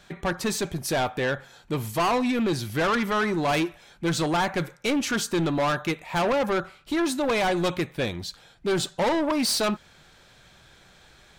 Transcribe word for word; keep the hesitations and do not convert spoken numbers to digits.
participants out there. The volume is very, very light. There's a lack of interest in the market. However, here's the way I look at things. There's always some